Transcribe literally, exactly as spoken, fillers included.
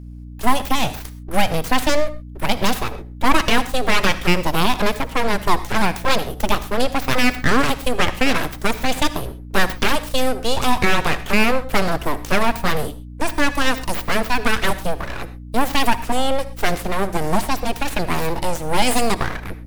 Right there, Whitney Tristan, Great Mission. Go to I Q bar dot com today and enter promo code power twenty to get twenty percent off all I Q bar products plus free shipping. That's I Q bar dot com, promo code power twenty. This podcast is sponsored by I Q bar. Your favorite clean, functional, delicious nutrition brand is raising the bar.